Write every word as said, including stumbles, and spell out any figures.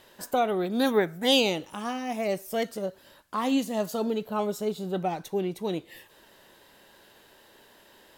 I started remembering, man, I had such a, I used to have so many conversations about twenty twenty.